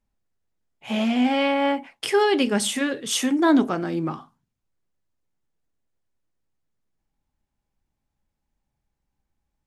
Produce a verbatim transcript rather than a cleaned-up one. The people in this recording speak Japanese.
へえ、きゅうりが旬、旬なのかな、今。